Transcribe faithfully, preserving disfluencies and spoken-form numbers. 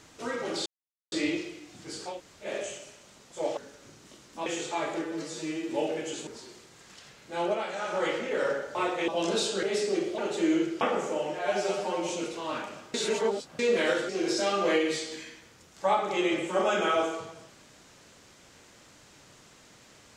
Frequency is called edge. So high pitch is high frequency, low pitch is frequency. Now what I have right here, high pitch on this screen, basically amplitude microphone as a function of time. This is what we're seeing there is the sound waves propagating from my mouth